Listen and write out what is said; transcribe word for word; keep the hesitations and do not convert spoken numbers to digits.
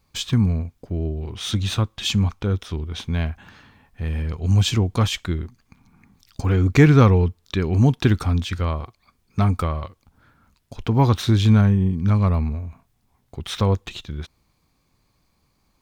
してもこう過ぎ去ってしまったやつをですね、えー、面白おかしくこれウケるだろうって思ってる感じがなんか言葉が通じないながらもこう伝わってきてです。